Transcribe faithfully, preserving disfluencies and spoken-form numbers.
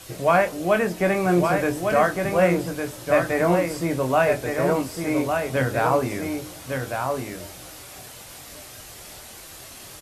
Why? What is getting them Why, to this dark place to this dark that they don't place, see the light? That they, that they don't see the light. Their value. Their value.